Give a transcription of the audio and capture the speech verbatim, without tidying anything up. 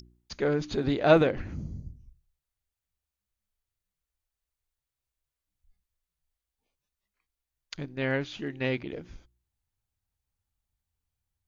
This goes to the other. And there's your negative.